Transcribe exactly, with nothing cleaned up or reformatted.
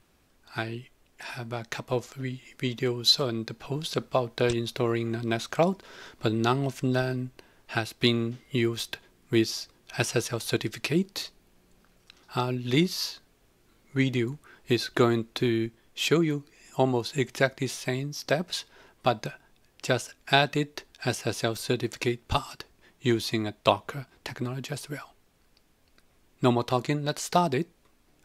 I have a couple of videos and posts about uh, installing Nextcloud, but none of them has been used with S S L certificate. Uh, this video is going to show you almost exactly same steps, but just added S S L certificate part using a Docker technology as well. No more talking, let's start it.